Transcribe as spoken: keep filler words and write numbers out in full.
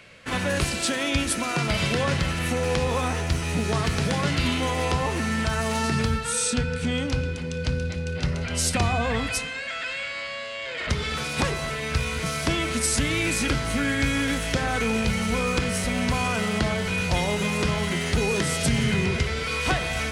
My best to change my life, what for? Why one more now the ticking start. Hey, I think it's easy to prove that a